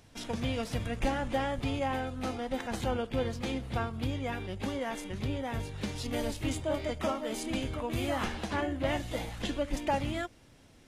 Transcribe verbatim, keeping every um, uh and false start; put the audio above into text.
Conmigo siempre cada día, no me dejas solo, tú eres mi familia. Me cuidas, me miras, si me despisto te comes mi comida. Al verte supe que estaría